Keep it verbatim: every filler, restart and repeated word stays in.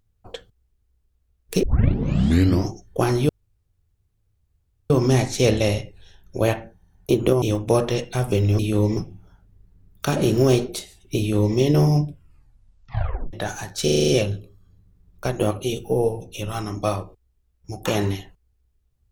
Neno kwan yo me acele wek idong i Obote Avenue yo ka ingwec i yo meno ta acel ka dok i o i roundabout mukene.